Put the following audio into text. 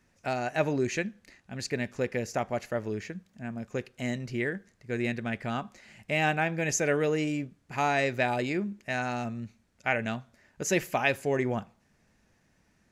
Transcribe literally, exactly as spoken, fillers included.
uh, evolution. I'm just going to click a stopwatch for evolution, and I'm going to click end here to go to the end of my comp. And I'm going to set a really high value. Um, I don't know. Let's say five forty-one.